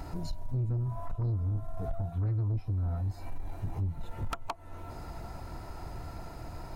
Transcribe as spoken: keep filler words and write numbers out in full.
This even claiming it would revolutionize the industry.